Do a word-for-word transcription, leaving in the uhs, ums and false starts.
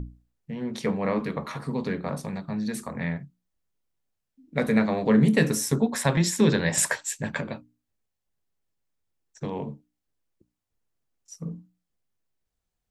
元気をもらうというか、覚悟というか、そんな感じですかね。だってなんかもうこれ見てるとすごく寂しそうじゃないですか、背中が。そう。そう。